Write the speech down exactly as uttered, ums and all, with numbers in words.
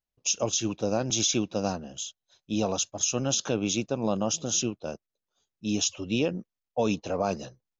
als ciutadans i ciutadanes i a les persones que visiten la nostra ciutat, hi estudien o hi treballen.